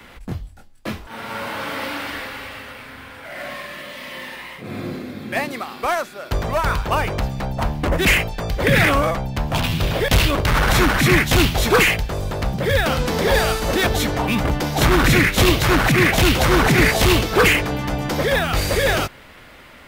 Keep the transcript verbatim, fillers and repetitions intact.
Anima versus fight.